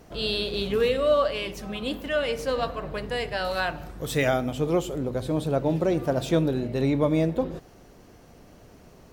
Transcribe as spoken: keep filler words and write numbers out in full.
Y, y luego el suministro, eso va por cuenta de cada hogar. O sea, nosotros lo que hacemos es la compra e instalación del, del equipamiento.